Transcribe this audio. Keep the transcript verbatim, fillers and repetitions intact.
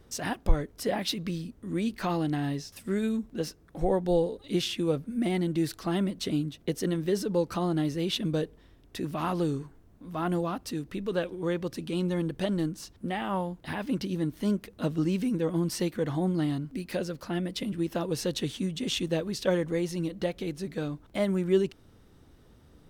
sad part, to actually be recolonized through this horrible issue of man-induced climate change. It's an invisible colonization, but Tuvalu, Vanuatu, people that were able to gain their independence, now having to even think of leaving their own sacred homeland because of climate change, we thought was such a huge issue that we started raising it decades ago. And we really